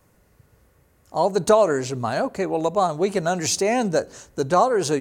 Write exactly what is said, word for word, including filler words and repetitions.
All the daughters of mine. Okay, well, Laban, we can understand that the daughters of